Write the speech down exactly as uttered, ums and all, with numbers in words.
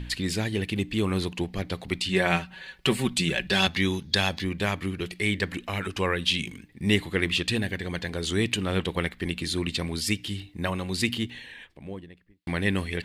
msikilizaji, lakini pia unaweza kutupata kupitia tovuti ya w w w dot a w r dot org. Nikukaribisha tena katika matangazo yetu, na leo tutakuwa na kipindi kizuri cha muziki na wanamuziki pamoja na kipindi maneno ya